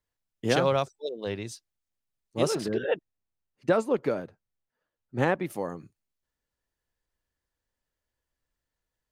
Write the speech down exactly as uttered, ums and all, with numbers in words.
Yeah. Show it off for the ladies. He Listen, looks dude. good. He does look good. I'm happy for him.